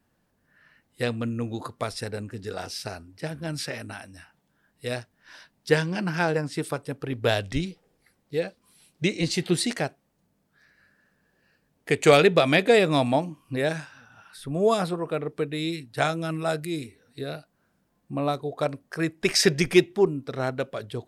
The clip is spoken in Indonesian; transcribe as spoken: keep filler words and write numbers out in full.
yang menunggu kepastian dan kejelasan. Jangan seenaknya, ya. Jangan hal yang sifatnya pribadi, ya, diinstitusikan. Kecuali Mbak Mega yang ngomong, ya, semua seluruh kader P D I jangan lagi, ya, melakukan kritik sedikit pun terhadap Pak Jokowi.